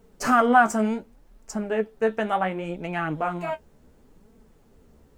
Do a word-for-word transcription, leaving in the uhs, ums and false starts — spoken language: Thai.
ฉันล่ะฉันฉันได้ได้เป็นอะไรในในงานบ้าง